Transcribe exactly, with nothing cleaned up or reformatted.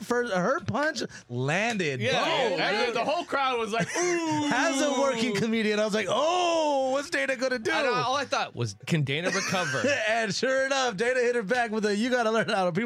first, her punch landed. Yeah, oh, and the whole crowd was like, ooh. As a working comedian, I was like, oh, what's Dana going to do? And all I thought was, can Dana recover? And sure enough, Dana hit her back with a, you got to learn how to be